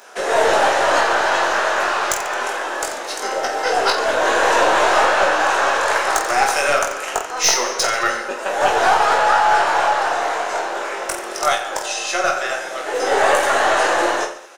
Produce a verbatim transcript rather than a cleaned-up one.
Laugh it up, short timer. All right, shut up, man.